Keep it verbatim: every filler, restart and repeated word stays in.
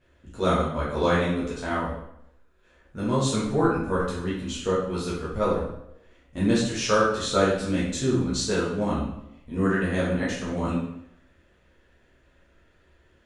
by colliding with the tower. The most important part to reconstruct was the propeller, and Mister Sharp decided to make two instead of one in order to have an extra one